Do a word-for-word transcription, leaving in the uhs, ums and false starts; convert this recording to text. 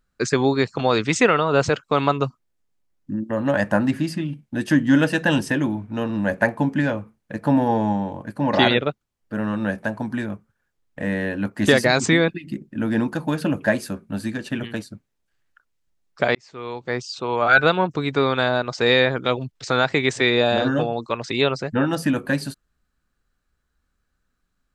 Ese bug es como difícil, ¿o no? De hacer con el mando. No, no, es tan difícil. De hecho, yo lo hacía hasta en el celu. No, no es tan complicado. Es como, es como Qué raro, mierda. pero no, no es tan complicado. Eh, los que Qué sí son acá sí, ven. difíciles, y que- lo que nunca jugué son los Kaizo. No sé si cachai los Mm. Kaizo. Kaizo, Kaizo. A ver, dame un poquito de una, no sé, algún personaje que No, sea no, no. como conocido, no sé. No, no, no, si los Kaizo